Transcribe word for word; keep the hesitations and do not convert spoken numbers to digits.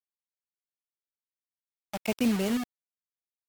Aquest invent